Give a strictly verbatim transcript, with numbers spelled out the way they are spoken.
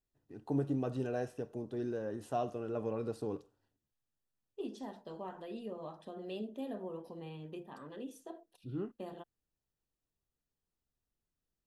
come ti immagineresti appunto il, il salto nel lavorare da solo? Sì, certo, guarda, io attualmente lavoro come data analyst Mhm. per